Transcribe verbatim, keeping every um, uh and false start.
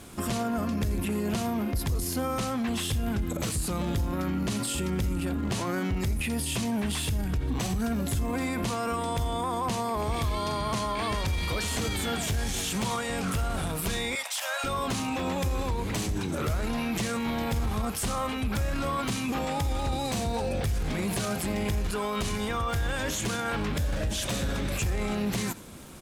خانم بگیرمت واسه همیشه، اصلا مهم نی چی میگم، مهم نی که چی میشه، مهم توی برام. کاش تو چشمای قهوه‌ای جلوم بود، رنگ موهاتم بلون بود، میدادی دنیا عشقم که این